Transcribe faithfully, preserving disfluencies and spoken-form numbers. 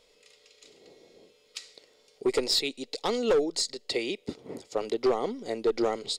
We can see it unloads the tape from the drum, and the drum